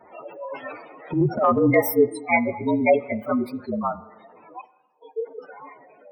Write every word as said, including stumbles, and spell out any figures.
Installing the switch and the green light confirmation came on.